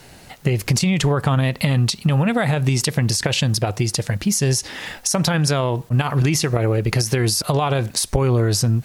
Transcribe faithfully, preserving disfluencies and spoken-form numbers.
They've continued to work on it. And, you know, whenever I have these different discussions about these different pieces, sometimes I'll not release it right away because there's a lot of spoilers and